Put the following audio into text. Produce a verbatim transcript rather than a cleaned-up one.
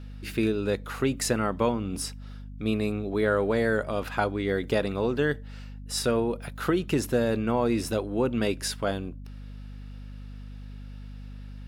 We feel the creaks in our bones, meaning we are aware of how we are getting older. So a creak is the noise that wood makes when